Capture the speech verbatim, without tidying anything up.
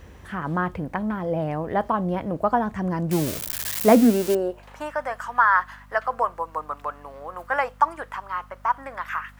ค่ะมาถึงตั้งนานแล้วแล้วตอนนี้หนูก็กำลังทำงานอยู่และอยู่ดีๆพี่ก็เดินเข้ามาแล้วก็บ่นบ่นบ่นบ่นบ่นหนูหนูก็เลยต้องหยุดทำงานไปแป๊บนึงอะค่ะ